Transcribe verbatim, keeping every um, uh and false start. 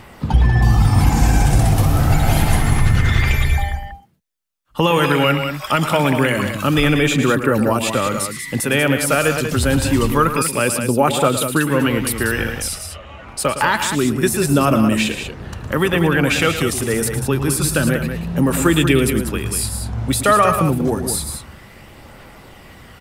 Hello everyone, I'm Colin Graham. I'm the animation director on Watch Dogs, and today I'm excited to present to you a vertical slice of the Watch Dogs free roaming experience. So actually, this is not a mission. Everything we're going to showcase today is completely systemic, and we're free to do as we please. We start off in the wards.